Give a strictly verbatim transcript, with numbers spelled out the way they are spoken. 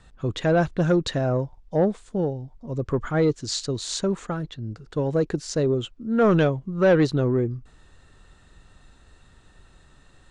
Hotel after hotel, all four of the proprietors still so frightened that all they could say was, "No, no, there is no room."